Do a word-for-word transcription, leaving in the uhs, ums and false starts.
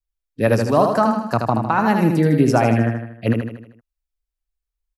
Let us welcome Kapampangan interior designer and